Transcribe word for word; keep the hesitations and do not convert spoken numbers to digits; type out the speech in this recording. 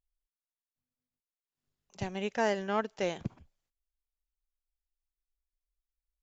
De América del Norte.